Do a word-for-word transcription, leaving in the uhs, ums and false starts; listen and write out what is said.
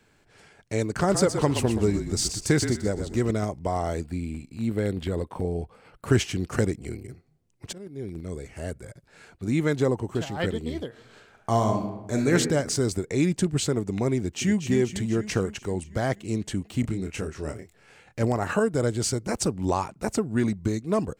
And the concept, the concept comes, comes from, from the, the statistic that was given out by the Evangelical Christian Credit Union, which I didn't even know they had that. But the Evangelical Christian yeah, Credit Union. I didn't either. Um, and their stat says that eighty-two percent of the money that you give to your church goes back into keeping the church running. And when I heard that, I just said, that's a lot. That's a really big number.